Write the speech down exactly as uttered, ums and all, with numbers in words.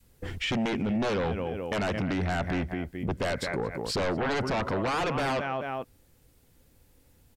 should meet in the middle, and I can be happy with that score. So we're going to talk a lot about